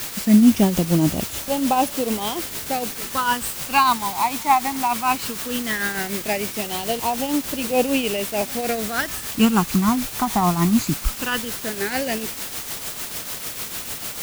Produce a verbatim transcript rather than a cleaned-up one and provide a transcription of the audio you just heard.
Pe nici alte bunătăți. Avem basturmă sau pastramă. Aici avem lavașul, pâinea tradițională. Avem frigăruile sau horovați. Iar la final, cafeaua la nisip. Tradițional, în